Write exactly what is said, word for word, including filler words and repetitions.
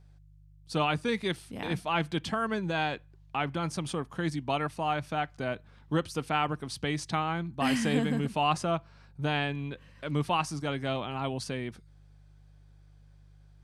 So I think if yeah. if I've determined that I've done some sort of crazy butterfly effect that rips the fabric of space-time by saving Mufasa, then Mufasa's got to go, and I will save